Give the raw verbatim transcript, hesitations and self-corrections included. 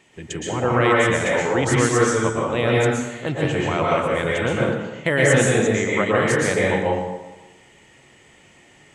To water rights, natural resources, public lands, and fish and wildlife management. Harrison is a writer spanning